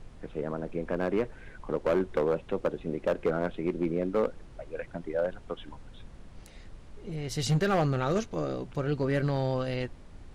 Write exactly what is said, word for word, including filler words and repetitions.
que se llaman aquí en Canarias, con lo cual todo esto parece indicar que van a seguir viniendo en mayores cantidades en los próximos meses. Eh, ¿Se sienten abandonados por, por el gobierno eh,